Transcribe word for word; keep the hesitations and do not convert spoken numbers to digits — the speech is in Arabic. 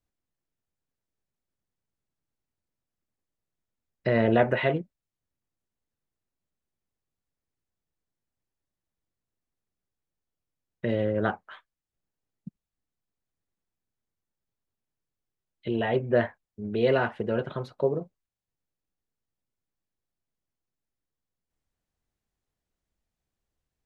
آه اللاعب ده حالي. آه لا. اللعيب ده بيلعب في الدوريات الخمسة الكبرى.